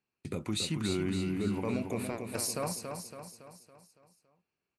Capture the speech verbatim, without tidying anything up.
C'est pas possible, ils veulent vraiment qu'on fasse ça.